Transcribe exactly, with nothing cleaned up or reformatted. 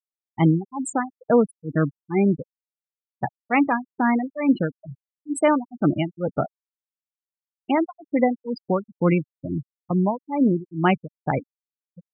and Mad Science illustrator Brian Day. That's Frank Einstein and Brain Turtle, and sale now from Amplewood Books. Anti-Credentials four forty-seven, a multimedia microsite with